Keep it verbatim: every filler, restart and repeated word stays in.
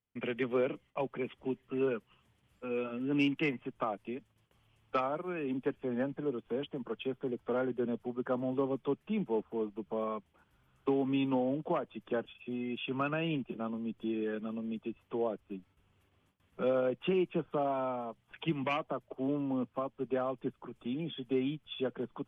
într-adevăr, au crescut uh, în intensitate, dar interferențele rusești în procesul electoral din Republica Moldova tot timpul au fost după două mii nouă încoace, chiar și, și mai înainte, în anumite, în anumite situații. Ceea ce s-a schimbat acum față de alte scrutinii și de aici a crescut